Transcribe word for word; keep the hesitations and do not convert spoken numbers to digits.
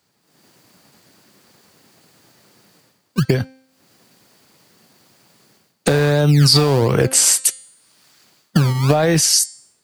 Okay. Ähm, so, jetzt weißt